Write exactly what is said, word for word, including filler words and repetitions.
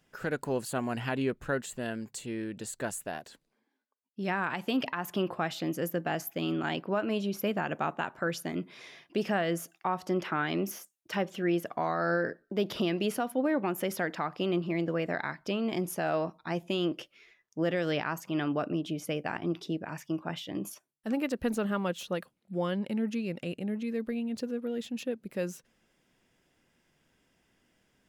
critical of someone, how do you approach them to discuss that? Yeah, I think asking questions is the best thing. Like, what made you say that about that person? Because oftentimes type threes are, they can be self-aware once they start talking and hearing the way they're acting. And so I think literally asking them, what made you say that? And keep asking questions. I think it depends on how much like one energy and eight energy they're bringing into the relationship, because